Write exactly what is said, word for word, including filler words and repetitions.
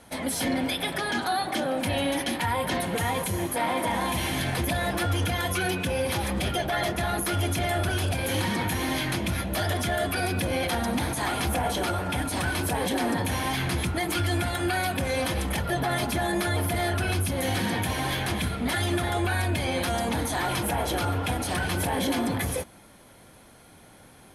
무심한 내가 끌어오고 here I got the right to die die 어떤 높이 가줄게 내가 바랬던 세계 제일 위에 떨어져도 돼 I'm anti-fragile anti-fragile 난 지금 on my way 갚아버리죠 너의 fairy tale 나의 너만의 I'm anti-fragile anti-fragile